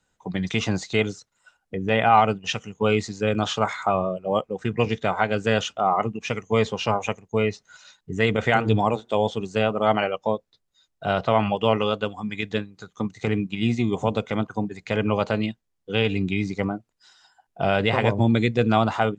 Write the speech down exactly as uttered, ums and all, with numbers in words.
كوميونيكيشن سكيلز، ازاي اعرض بشكل كويس، ازاي نشرح آه، لو لو في بروجكت او حاجه ازاي أش- اعرضه بشكل كويس واشرحه بشكل كويس، ازاي يبقى في عندي مم. مهارات التواصل، ازاي اقدر اعمل علاقات. آه، طبعا موضوع اللغات ده مهم جدا، انت تكون بتتكلم انجليزي ويفضل كمان تكون بتتكلم لغه تانية غير الانجليزي كمان. آه، دي حاجات طبعا. مهمه جدا لو انا حابب